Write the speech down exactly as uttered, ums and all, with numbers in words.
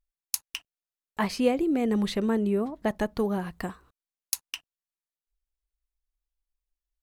Aciari mena mũcemanio gatatũ gaka.